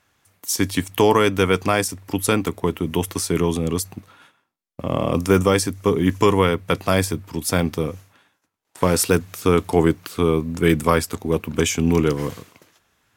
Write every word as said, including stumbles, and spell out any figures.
и втора е деветнайсет процента, което е доста сериозен ръст. две хиляди двайсет и първа е петнайсет процента. Това е след COVID две хиляди и двайсета, когато беше нулева